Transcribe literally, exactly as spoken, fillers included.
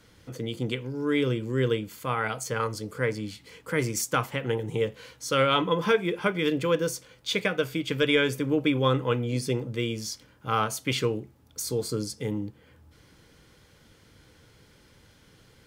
and you can get really, really far out sounds and crazy, crazy stuff happening in here. So um, I hope you hope you've enjoyed this. Check out the future videos. There will be one on using these uh, special sources in